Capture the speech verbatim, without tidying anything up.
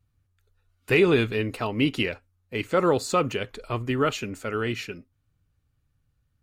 They live in Kalmykia, a federal subject of the Russian Federation.